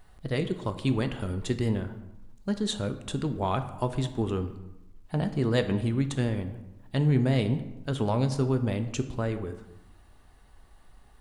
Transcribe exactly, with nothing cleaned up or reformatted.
At eight o'clock he went home to dinner, let us hope to the wife of his bosom, and at eleven he returned, and remained as long as there were men to play with.